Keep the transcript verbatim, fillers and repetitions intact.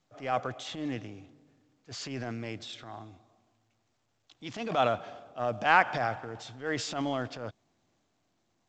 the opportunity to see them made strong. You think about a, a backpacker, it's very similar to